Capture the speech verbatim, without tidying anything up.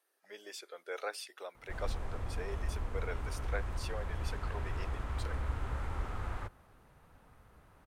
Millised on terrassiklambri kasutamise eelised võrreldes traditsioonilise kruvikinnitusega?